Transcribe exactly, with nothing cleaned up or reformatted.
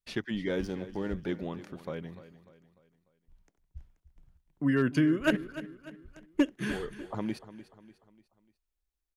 Shipper, you guys in? We're in a big one for fighting. We are too. How many? How many? How many?